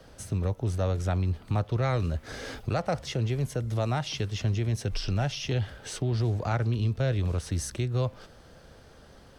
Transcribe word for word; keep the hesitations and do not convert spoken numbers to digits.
W tym roku zdał egzamin maturalny. W latach tysiąc dziewięćset dwunastym do tysiąc dziewięćset trzynastego służył w armii Imperium Rosyjskiego.